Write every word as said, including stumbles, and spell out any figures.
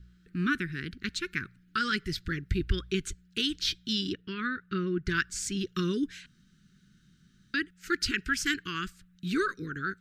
motherhood at checkout. I like this bread, people. It's H E R O dot C O for ten percent off your order